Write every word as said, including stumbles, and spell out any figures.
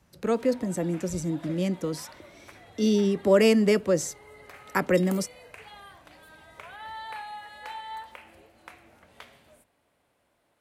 propios pensamientos y sentimientos, y por ende, pues, aprendemos